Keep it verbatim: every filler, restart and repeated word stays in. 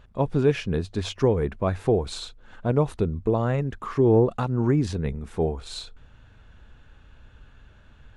Opposition is destroyed by force, and often blind, cruel, unreasoning force.